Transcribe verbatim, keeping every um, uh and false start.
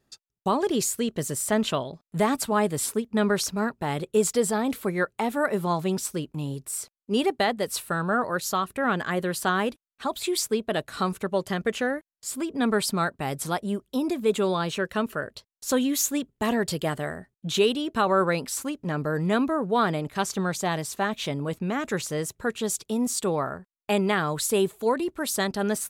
Quality sleep is essential. That's why the Sleep Number Smart Bed is designed for your ever-evolving sleep needs. Need a bed that's firmer or softer on either side? Helps you sleep at a comfortable temperature? Sleep Number Smart Beds let you individualize your comfort, so you sleep better together. J D Power ranks Sleep Number number one in customer satisfaction with mattresses purchased in-store. And now, save forty percent on the Sleep